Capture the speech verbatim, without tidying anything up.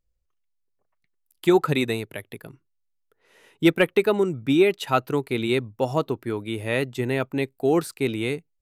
क्यों खरीदें ये प्रैक्टिकम? ये प्रैक्टिकम उन बीएड छात्रों के लिए बहुत उपयोगी है जिन्हें अपने कोर्स के लिए